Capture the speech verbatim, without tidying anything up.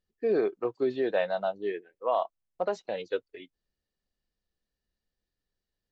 くろくじゅう代、ななじゅう代は、まあ確かにちょっとい